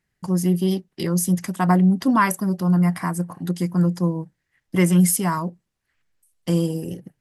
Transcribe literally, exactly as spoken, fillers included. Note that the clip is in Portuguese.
Inclusive, eu sinto que eu trabalho muito mais quando eu estou na minha casa do que quando eu estou presencial.